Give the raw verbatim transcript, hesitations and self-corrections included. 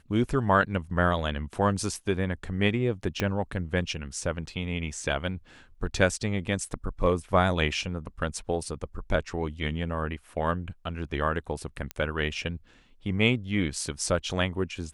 Luther Martin of Maryland informs us that in a committee of the General Convention of seventeen eighty-seven, protesting against the proposed violation of the principles of the perpetual union already formed under the Articles of Confederation, he made use of such language as